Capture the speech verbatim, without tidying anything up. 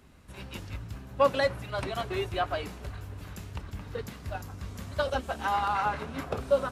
fog lights zinaziona ndio hizi hapa hivi. Sasa uh